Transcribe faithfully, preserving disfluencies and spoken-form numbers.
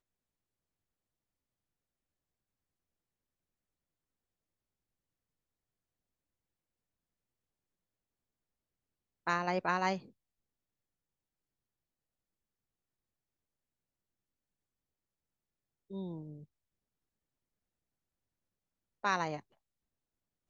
ปลาอะไรปลาอะไรอืมปลาอะไรอ่ะ